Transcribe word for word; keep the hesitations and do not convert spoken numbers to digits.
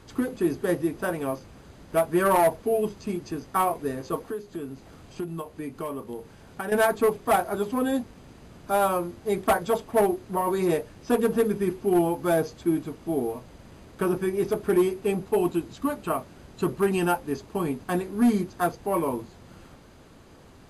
Scripture is basically telling us that there are false teachers out there, so Christians should not be gullible. And in actual fact, I just want to, um, in fact, just quote while we're here, Second Timothy four, verse two to four, because I think it's a pretty important scripture to bring in at this point. And it reads as follows: